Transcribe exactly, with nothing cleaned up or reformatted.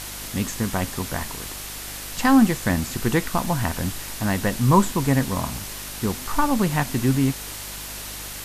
makes their bike go backward. Challenge your friends to predict what will happen, and I bet most will get it wrong. You'll probably have to do the